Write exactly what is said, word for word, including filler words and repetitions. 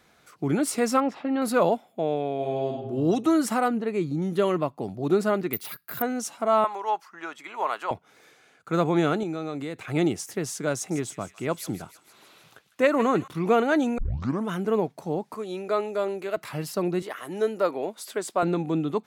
우리는 세상 살면서요, 어, 모든 사람들에게 인정을 받고 모든 사람들에게 착한 사람으로 불려지길 원하죠. 그러다 보면 인간관계에 당연히 스트레스가 생길 수밖에 없습니다. 때로는 불가능한 인간관계를 만들어 놓고 그 인간관계가 달성되지 않는다고 스트레스 받는 분들도